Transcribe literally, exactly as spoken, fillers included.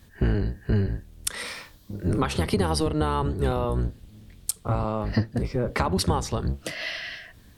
Hmm, hmm. Máš nějaký názor na uh, uh, kávu s máslem?